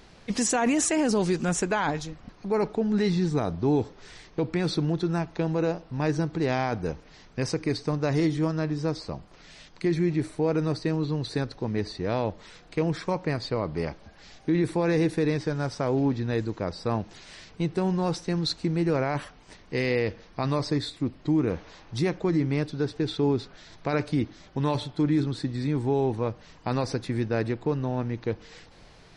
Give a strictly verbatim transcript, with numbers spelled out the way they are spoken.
E precisaria ser resolvido na cidade? Agora, como legislador, eu penso muito na Câmara mais ampliada, nessa questão da regionalização. Porque Juiz de Fora nós temos um centro comercial que é um shopping a céu aberto. Juiz de Fora é referência na saúde, na educação. Então nós temos que melhorar é, a nossa estrutura de acolhimento das pessoas para que o nosso turismo se desenvolva, a nossa atividade econômica.